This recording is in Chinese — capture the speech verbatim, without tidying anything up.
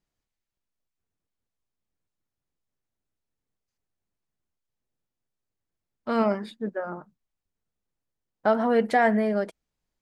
嗯，是的，然后他会蘸那个